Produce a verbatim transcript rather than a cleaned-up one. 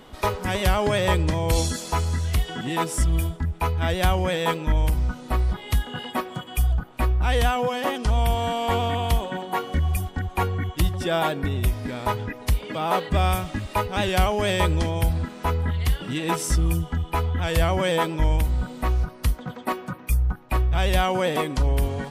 ayawengo Yesu ayawengo ayawengo ijanika Baba ayawengo Yesu ayawengo ayawengo